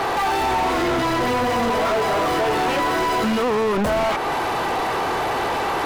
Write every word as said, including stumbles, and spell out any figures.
నువ్వు నా